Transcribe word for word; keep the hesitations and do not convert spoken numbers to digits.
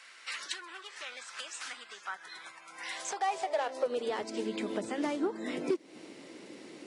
जो महंगे fairness tips नहीं दे पाता है। सो गाइस, अगर आपको मेरी आज की वीडियो पसंद आई हो